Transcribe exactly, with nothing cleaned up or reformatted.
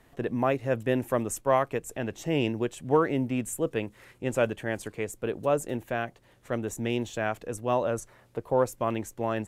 that it might have been from the sprockets and the chain, which were indeed slipping inside the transfer case, but it was in fact from this main shaft as well as the corresponding splines